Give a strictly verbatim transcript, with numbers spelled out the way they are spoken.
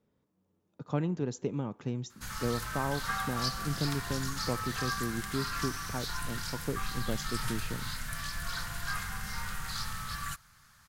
According to the statement of claims, there were foul smells, intermittent blockages to refuse tube pipes and cockroach infestation.